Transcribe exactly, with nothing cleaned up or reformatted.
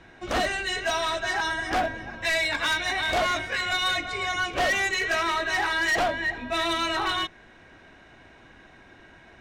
بری دادن ای همه افلاکیان بری دادن بارها